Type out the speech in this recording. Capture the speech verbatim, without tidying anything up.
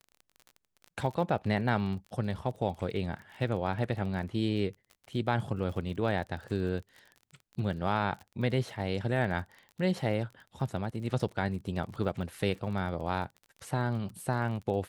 เขาก็แบบแนะนำคนในครอบครัวของเขาเองอ่ะให้แบบว่าให้ไปทำงานที่ที่บ้านคนรวยคนนี้ด้วยอ่ะแต่คือเหมือนว่าไม่ได้ใช้เขาเรียกอะไรนะไม่ได้ใช้ความสามารถจริงๆประสบการณ์จริงๆอ่ะคือแบบเหมือนเฟกออกมาแบบว่าสร้างสร้างโปร